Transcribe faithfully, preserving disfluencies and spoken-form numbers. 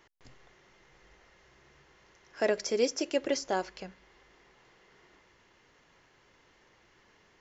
характеристики приставки